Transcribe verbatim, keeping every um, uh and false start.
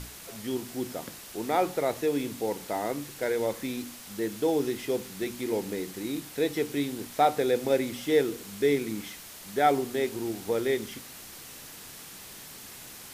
Giurcuța. Un alt traseu important, care va fi de douăzeci și opt de kilometri, trece prin satele Mărișel, Beliș, Dealul Negru, Văleni și